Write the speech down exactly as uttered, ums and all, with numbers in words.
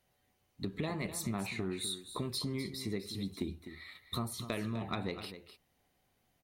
The Planet Smashers continue ses activités, principalement avec